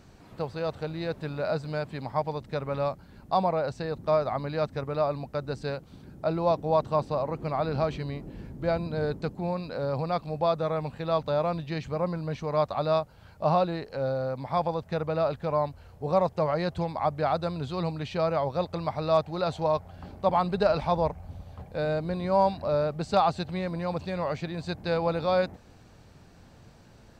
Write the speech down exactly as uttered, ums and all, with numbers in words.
توصيات خلية الأزمة في محافظة كربلاء، أمر السيد قائد عمليات كربلاء المقدسة اللواء قوات خاصة الركن علي الهاشمي بأن تكون هناك مبادرة من خلال طيران الجيش برمي المنشورات على أهالي محافظة كربلاء الكرام، وغرض توعيتهم بعدم نزولهم للشارع وغلق المحلات والأسواق. طبعا بدأ الحظر من يوم بالساعة ستمئة من يوم اثنين وعشرين ستة ولغاية